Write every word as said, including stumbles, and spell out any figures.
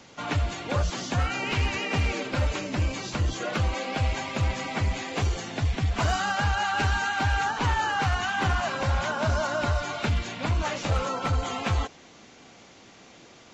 我是谁？为你是谁？啊啊啊不耐受。